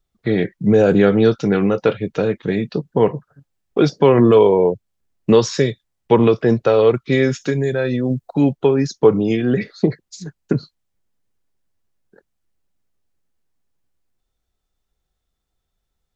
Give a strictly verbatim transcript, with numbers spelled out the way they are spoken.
que me daría miedo tener una tarjeta de crédito por, pues por lo, no sé, por lo tentador que es tener ahí un cupo disponible.